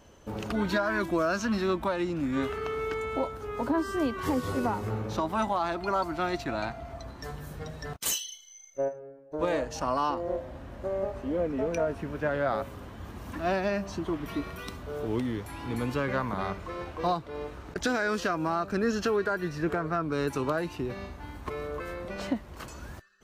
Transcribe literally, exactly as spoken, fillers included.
顾佳悦，果然是你这个怪力女。我我看是你太虚吧。少废话，还不跟老板商议起来？喂，傻拉。请问你又要欺负佳悦啊？哎哎，xin坐不听。无语，你们在干嘛？哦，这还用想吗？肯定是这位大姐急着干饭呗。走吧，一起。